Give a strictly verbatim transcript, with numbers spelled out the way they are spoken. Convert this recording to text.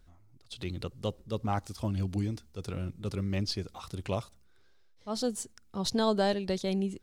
Dat soort dingen. Dat, dat, dat maakt het gewoon heel boeiend. Dat er, een, dat er een mens zit achter de klacht. Was het al snel duidelijk dat jij niet